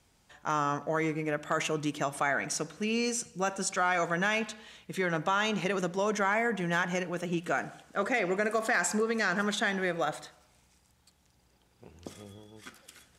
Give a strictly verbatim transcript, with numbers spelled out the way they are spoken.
Um, or you can get a partial decal firing. So please let this dry overnight. If you're in a bind, hit it with a blow dryer. Do not hit it with a heat gun. Okay, we're gonna go fast. Moving on. How much time do we have left?